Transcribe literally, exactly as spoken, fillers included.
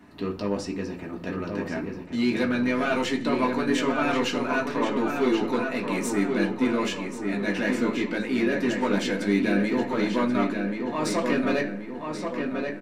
től tavaszig ezeken a területeken. Jégre menni a városi tavakon és a városon áthaladó folyókon egész évben tilos, ennek legfőképpen élet- és balesetvédelmi okai vannak. A szakemberek, a szakemberek